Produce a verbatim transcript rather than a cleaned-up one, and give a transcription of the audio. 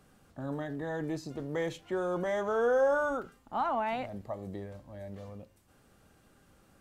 Oh my God, this is the best job ever! All right. That'd probably be the way I'd go with it.